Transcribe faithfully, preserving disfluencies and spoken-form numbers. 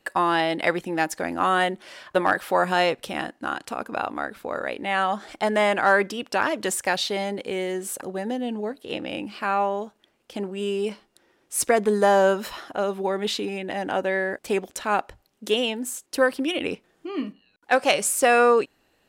on everything that's going on. The Mark four hype, can't not talk about Mark four right now. And then our deep dive discussion is women in wargaming. How can we spread the love of War Machine and other tabletop games to our community? Hmm. Okay, so